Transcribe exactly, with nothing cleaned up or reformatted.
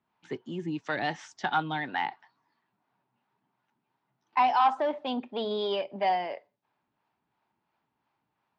makes it easy for us to unlearn that. I also think the the